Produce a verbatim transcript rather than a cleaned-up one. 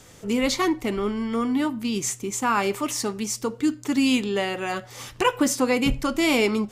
Di recente non, non ne ho visti, sai, forse ho visto più thriller, però questo che hai detto te mi